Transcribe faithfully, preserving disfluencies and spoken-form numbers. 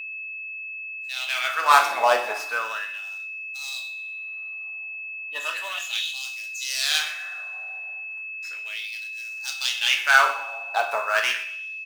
No. No, Everlasting Life is still in. Uh, oh. Yeah, that's what I side pockets. Yeah. So what are you gonna do? Have my knife out at the ready.